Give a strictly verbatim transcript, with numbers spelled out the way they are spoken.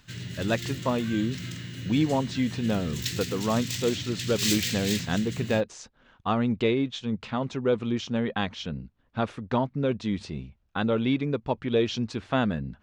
Elected by you, we want you to know that the right socialist revolutionaries and the cadets are engaged in counter-revolutionary action, have forgotten their duty, and are leading the population to famine,